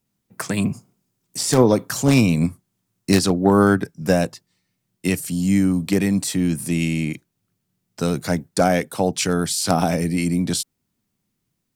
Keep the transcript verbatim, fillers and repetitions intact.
Clean. So like clean is a word that if you get into the the like diet culture side, eating just